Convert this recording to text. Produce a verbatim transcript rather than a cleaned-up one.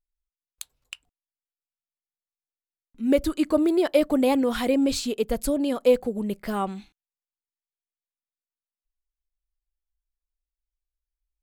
Mĩtu ikũmi nĩyo ĩkũneanwo harĩ mĩciĩ ĩtatũ nĩyo ĩkũgunĩka.